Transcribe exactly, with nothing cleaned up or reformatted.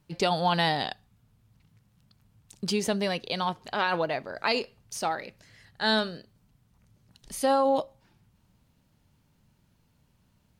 don't want to do something like in uh, whatever. I sorry. Um, so